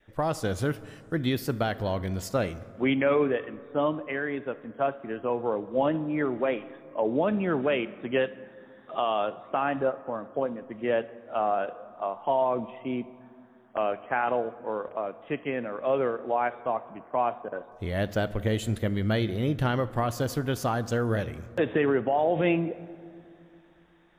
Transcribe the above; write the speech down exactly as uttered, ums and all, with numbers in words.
processors reduce the backlog in the state. We know that in some areas of Kentucky, there's over a one-year wait, a one-year wait to get uh, signed up for employment to get uh, a hog, sheep, uh, cattle, or uh, chicken, or other livestock to be processed. He adds applications can be made anytime a processor decides they're ready. It's a revolving